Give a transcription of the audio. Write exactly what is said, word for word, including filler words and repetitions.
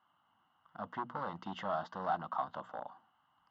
A pupil and teacher are still unaccounted for.